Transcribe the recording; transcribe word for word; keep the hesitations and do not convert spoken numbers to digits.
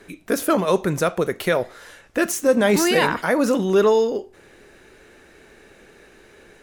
This film opens up with a kill. That's the nice oh, thing. Yeah. I was a little...